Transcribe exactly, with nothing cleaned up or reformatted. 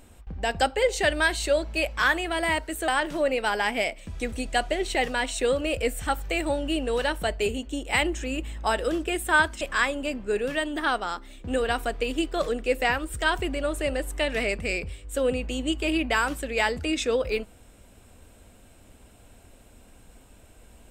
The Kapil Sharma show के आने वाला एपिसोड होने वाला है, क्योंकि कपिल शर्मा शो में इस हफ्ते होंगी नोरा फतेही की एंट्री और उनके साथ आएंगे गुरु रंधावा। नोरा फतेही को उनके फैंस काफी दिनों से मिस कर रहे थे। सोनी टीवी के ही डांस रियलिटी शो